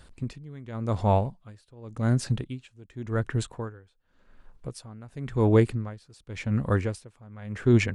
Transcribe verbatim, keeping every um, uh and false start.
Continuing down the hall, I stole a glance into each of the two directors' quarters, but saw nothing to awaken my suspicion or justify my intrusion.